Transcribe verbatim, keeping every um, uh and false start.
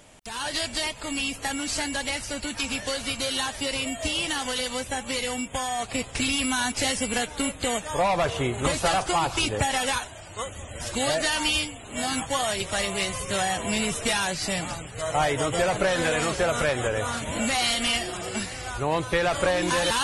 Ciao Giorgio, eccomi, stanno uscendo adesso tutti i tifosi della Fiorentina, volevo sapere un po' che clima c'è, soprattutto provaci, non sarà facile. Raga... Scusami, eh. non puoi fare questo, eh, mi dispiace. Dai, non te la prendere, non te la prendere. Bene. Non te la prendere.